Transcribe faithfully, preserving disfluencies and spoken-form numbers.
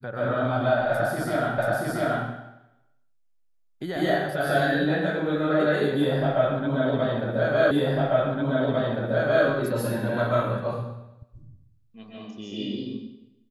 pero no la estaciona, la estaciona. Y ya, y ya, o sea, él está cumpliendo la ley y deja para una compañía de veo, y deja para una compañía de veo, y entonces no me acuerdo de cosas. Ujú, sí.